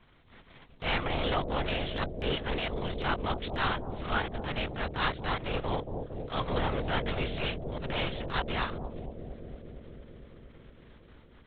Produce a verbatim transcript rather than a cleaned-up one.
તેમણે લોકોને શક્તિ અને ઉર્જા બક્ષતા સ્વર્ગ અને પ્રકાશના દેવો અમુરમ ગ્રંથ વિશે ઉપદેશ આપ્યા.